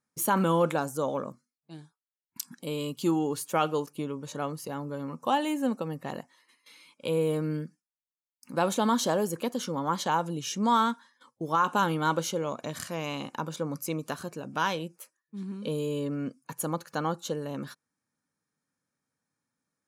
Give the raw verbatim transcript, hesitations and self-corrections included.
ניסה מאוד לעזור לו. כי הוא struggled כאילו בשלב מסוים גם עם אלכוהוליזם וכל מיני כאלה. ואבא שלו אמר שהיה לו איזה קטע שהוא ממש אהב לשמוע, הוא ראה פעם עם אבא שלו, איך אבא שלו מוציא מתחת לבית, עצמות קטנות של